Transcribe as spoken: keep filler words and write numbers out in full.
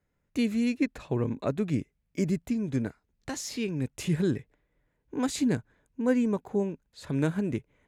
T. V. ꯒꯤ ꯊꯧꯔꯝ ꯑꯗꯨꯒꯤ ꯏꯗꯤꯇꯤꯡꯗꯨꯅ ꯇꯁꯦꯡꯅ ꯊꯤꯍꯜꯂꯦ꯫ ꯃꯁꯤꯅ ꯃꯔꯤ-ꯃꯈꯣꯡ ꯁꯝꯅꯍꯟꯗꯦ꯫